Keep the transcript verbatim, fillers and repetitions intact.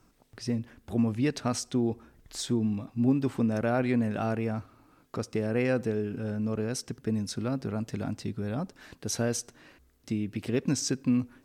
gesehen. Promoviert hast du zum Mundo funerario nell'area costiera del äh, Noroeste Peninsula durante la Antigüedad. Das heißt, die Begräbnissitten